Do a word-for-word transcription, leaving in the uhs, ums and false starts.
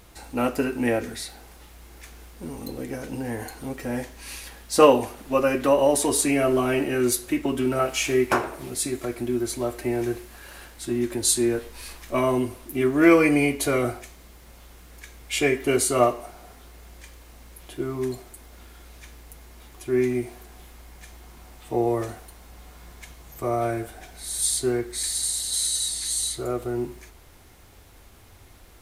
Not that it matters. What have I got in there? Okay. So what I also see online is people do not shake it. Let's see if I can do this left-handed so you can see it. Um, you really need to shake this up. Two, three, four, five, six, seven,